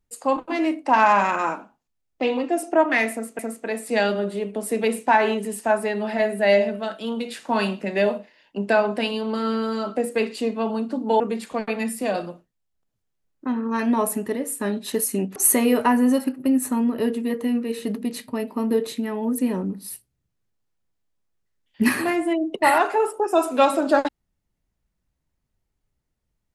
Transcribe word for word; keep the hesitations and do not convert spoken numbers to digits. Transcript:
como ele tá, tem muitas promessas para esse ano de possíveis países fazendo reserva em Bitcoin, entendeu? Então tem uma perspectiva muito boa para o Bitcoin nesse ano. Ah, nossa, interessante, assim. Não sei, eu- às vezes eu fico pensando, eu devia ter investido Bitcoin quando eu tinha onze anos. Mas então, aquelas pessoas que gostam de